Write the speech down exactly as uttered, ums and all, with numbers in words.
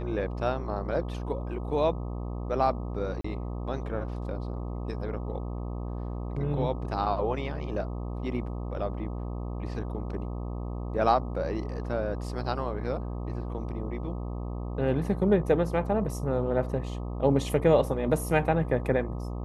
اللي لعبتها ما ما لعبتش كو... الكواب. بلعب ايه ماينكرافت مثلا دي تعتبرها كواب، لكن مم. كواب تعاوني يعني لا. في ريبو، بلعب ريبو ليثل كومباني. يلعب انت سمعت عنه قبل كده ليثل كومباني وريبو؟ آه، لسه كومباني تقريبا سمعت عنها بس ما ما لعبتهاش او مش فاكرها اصلا يعني، بس سمعت عنها ككلام بس.